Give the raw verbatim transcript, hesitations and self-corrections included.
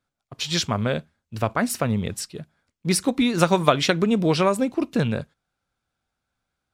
A przecież mamy dwa państwa niemieckie. Biskupi zachowywali się, jakby nie było żelaznej kurtyny.